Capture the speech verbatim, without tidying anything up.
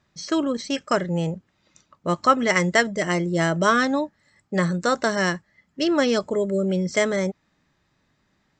ثلث قرن، وقبل أن تبدأ اليابان نهضتها بما يقرب من ثمان